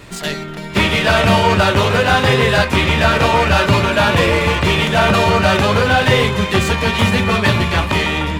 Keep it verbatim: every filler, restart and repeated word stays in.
Écoutez ce que disent les commères du quartier.